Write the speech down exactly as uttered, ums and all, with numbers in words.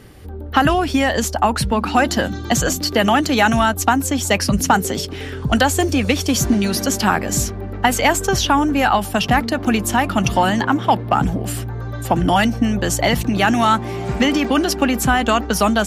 Hallo, hier ist Augsburg heute. Es ist der neunte Januar zweitausendsechsundzwanzig und das sind die wichtigsten News des Tages. Als erstes schauen wir auf verstärkte Polizeikontrollen am Hauptbahnhof. Vom neunten bis elften Januar will die Bundespolizei dort besonders